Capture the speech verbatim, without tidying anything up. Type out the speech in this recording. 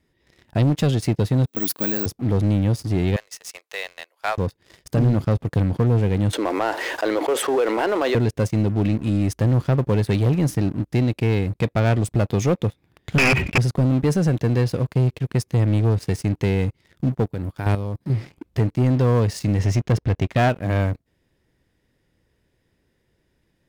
Hay muchas situaciones por las cuales los niños llegan y se sienten enojados. Están enojados porque a lo mejor los regañó su mamá. A lo mejor su hermano mayor le está haciendo bullying y está enojado por eso. Y alguien se tiene que, que pagar los platos rotos. Entonces cuando empiezas a entender eso, ok, creo que este amigo se siente un poco enojado. Te entiendo, si necesitas platicar... Uh,